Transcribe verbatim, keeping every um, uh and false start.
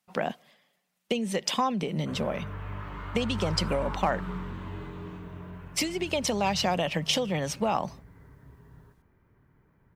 opera, things that Tom didn't enjoy. They began to grow apart. Susie began to lash out at her children as well.